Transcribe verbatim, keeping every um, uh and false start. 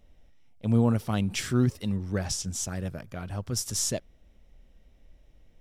And we want to find truth and rest inside of it, God. Help us to set